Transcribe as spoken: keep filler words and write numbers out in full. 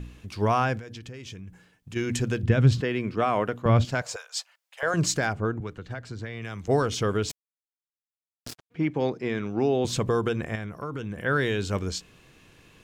dry vegetation due to the devastating drought across Texas. Karen Stafford with the Texas A and M Forest Service. People in rural, suburban, and urban areas of the state